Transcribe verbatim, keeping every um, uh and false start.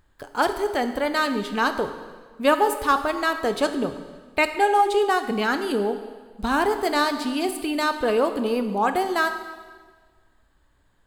અર્થતંત્રના નિષ્ણાતો, વ્યવસ્થાપનના તજજ્ઞો, ટેકનોલોજીના જ્ઞાનીઓ ભારતના જીએસટીના પ્રયોગને મોડલના